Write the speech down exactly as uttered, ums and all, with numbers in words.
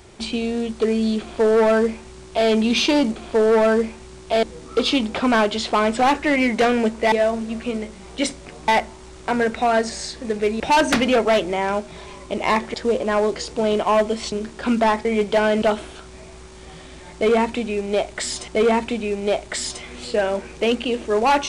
two, three, four, and you should four, and it should come out just fine. So after you're done with that video, you can just at I'm gonna pause the video pause the video right now, and after to it, and I will explain all this and come back after you're done stuff that you have to do next that you have to do next. So thank you for watching.